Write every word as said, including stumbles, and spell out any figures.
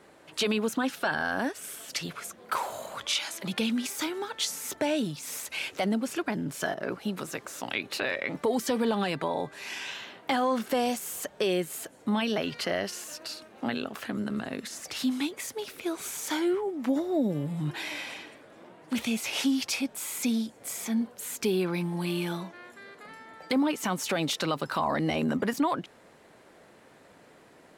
Jimmy was my first. He was gorgeous and he gave me so much space. Then there was Lorenzo. He was exciting, but also reliable. Elvis is my latest. I love him the most. He makes me feel so warm with his heated seats and steering wheel. It might sound strange to love a car and name them, but it's not